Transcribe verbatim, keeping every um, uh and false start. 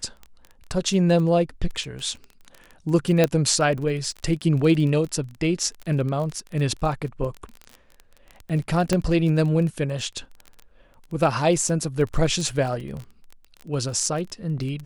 object, touching them like pictures, looking at them sideways, taking weighty notes of dates and amounts in his pocketbook, and contemplating them when finished, with a high sense of their precious value, was a sight indeed.